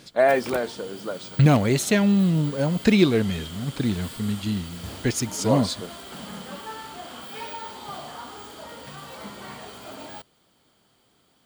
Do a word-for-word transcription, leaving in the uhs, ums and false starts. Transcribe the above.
É, slasher, slasher. Não, esse é um, é um thriller mesmo, é um thriller, um filme de perseguição. Nossa.